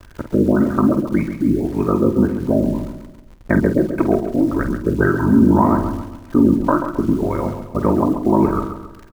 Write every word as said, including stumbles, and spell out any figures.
pouring hungry fields with a luminous foam, and the vegetable fragrance of their green rind, filling parts of the oil a delightful odor,